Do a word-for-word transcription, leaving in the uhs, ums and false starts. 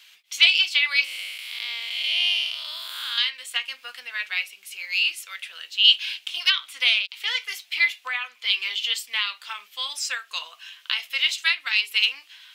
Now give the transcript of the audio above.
Today is January and the second book in the Red Rising series, or trilogy, came out today. I feel like this Pierce Brown thing has just now come full circle. I finished Red Rising.